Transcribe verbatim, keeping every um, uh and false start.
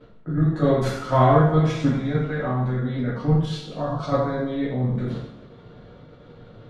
Rudolf Carver studierte an der Wiener Kunstakademie unter